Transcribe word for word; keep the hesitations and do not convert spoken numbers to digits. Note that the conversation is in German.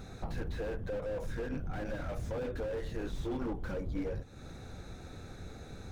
startete daraufhin eine erfolgreiche Solokarriere.